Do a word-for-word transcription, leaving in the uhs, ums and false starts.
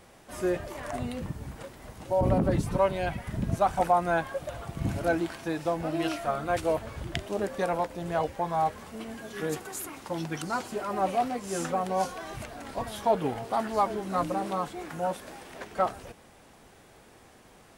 I po lewej stronie zachowane relikty domu mieszkalnego, który pierwotnie miał ponad trzy kondygnacje, a na zamek wjeżdżano od wschodu. Tam była główna brama, most.